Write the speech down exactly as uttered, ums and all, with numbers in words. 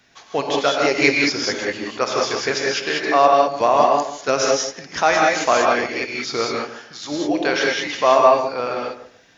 und dann die Ergebnisse verglichen. Und das, was wir festgestellt haben, war, dass in keinem Fall die Ergebnisse so unterschiedlich waren,